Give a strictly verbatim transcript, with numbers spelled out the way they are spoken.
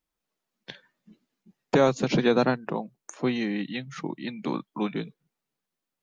第二次世界大战中服役于英属印度陆军。